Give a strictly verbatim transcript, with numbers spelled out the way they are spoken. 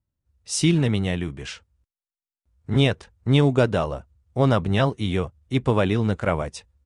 Сильно меня любишь? Нет, не угадала. Он обнял ее и повалил на кровать.